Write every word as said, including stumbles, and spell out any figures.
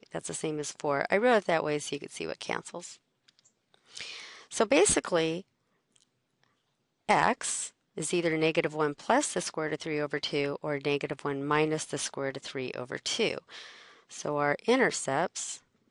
That's the same as four. I wrote it that way so you could see what cancels. So basically, x is either negative one plus the square root of three over two or negative one minus the square root of three over two. So our intercepts